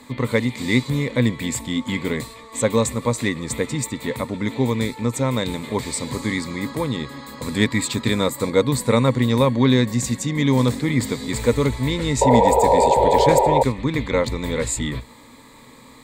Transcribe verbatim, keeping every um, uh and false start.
проходить летние Олимпийские игры. Согласно последней статистике, опубликованной Национальным офисом по туризму Японии, в две тысячи тринадцатом году страна приняла более десяти миллионов туристов, из которых менее семидесяти тысяч путешественников были гражданами России.